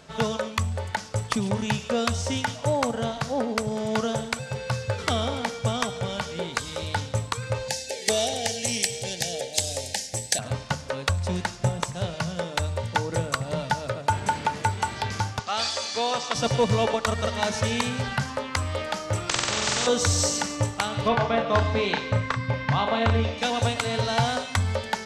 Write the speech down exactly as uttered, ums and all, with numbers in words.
Don curiga sing ora-ora apa maneh balik kenal tak pecut pasang orang. Kanggo sesepuh Loboner terkasih, terus kanggo pemain topi Mama Lika, Mama Lela,